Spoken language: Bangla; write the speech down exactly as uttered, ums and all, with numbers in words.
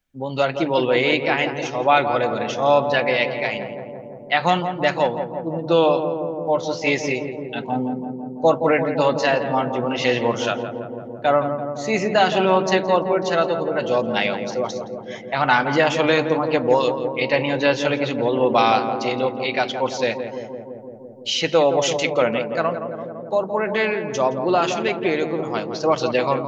বন্ধু আর কি বলবো, এই কাহিনী তো সবার ঘরে ঘরে সব জায়গায় একই কাহিনী। এখন দেখো, তুমি তো পড়ছো সিএসসি। এখন কর্পোরেট তো হচ্ছে তোমার জীবনের শেষ ভরসা। কারণ সিএসসি তে আসলে হচ্ছে কর্পোরেট ছাড়া তো খুব একটা জব নাই, বুঝতে পারছো? এখন আমি যে আসলে তোমাকে বল- এটা নিয়ে যে আসলে কিছু বলবো, বা যে লোক এই কাজ করছে সে তো অবশ্যই ঠিক করে নাই। কারণ কর্পোরেটের জব গুলো আসলে একটু এরকম হয়, বুঝতে পারছো? যখন